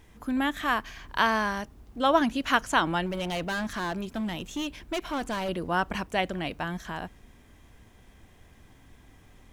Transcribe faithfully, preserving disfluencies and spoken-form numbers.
คุณมากค่ะระหว่างที่พักสามวันเป็นยังไงบ้างคะมีตรงไหนที่ไม่พอใจหรือว่าประทับใจตรงไหนบ้างคะ